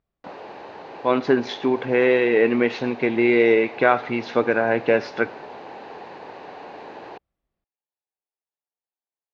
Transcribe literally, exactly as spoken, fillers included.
कौन सा इंस्टीट्यूट है एनिमेशन के लिए, क्या फीस वगैरह है, क्या स्ट्रक्चर?